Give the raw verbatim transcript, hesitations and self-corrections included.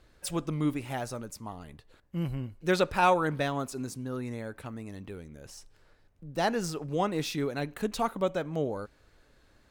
That's what the movie has on its mind. Mm-hmm. There's a power imbalance in this millionaire coming in and doing this. That is one issue, and I could talk about that more.